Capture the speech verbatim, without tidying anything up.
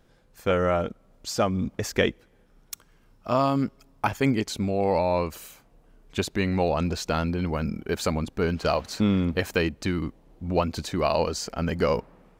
for uh, some escape? Um, I think it's more of just being more understanding when if someone's burnt out, mm. if they do one to two hours and they go,